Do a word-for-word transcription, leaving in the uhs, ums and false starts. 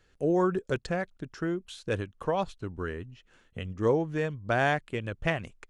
Ord attacked the troops that had crossed the bridge and drove them back in a panic.